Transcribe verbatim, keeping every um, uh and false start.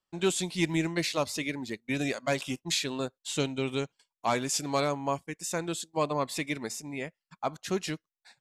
diyorsun ki yirmi yirmi beş yıl hapse girmeyecek. Biri de belki yetmiş yılını söndürdü. Ailesini maran mahvetti. Sen diyorsun ki bu adam hapse girmesin. Niye? Abi çocuk